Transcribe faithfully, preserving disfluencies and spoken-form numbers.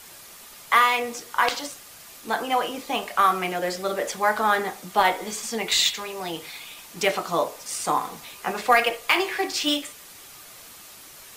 And I just, let me know what you think. Um, I know there's a little bit to work on, but this is an extremely difficult song. And before I get any critiques,